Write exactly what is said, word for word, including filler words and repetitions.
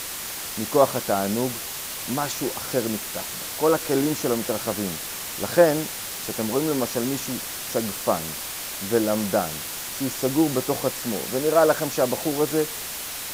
מכוח התענוג, משהו אחר נפתח. כל הכלים שלו מתרחבים. לכן, כשאתם רואים למשל מישהו צגפן ולמדן, שהוא סגור בתוך עצמו, ונראה לכם שהבחור הזה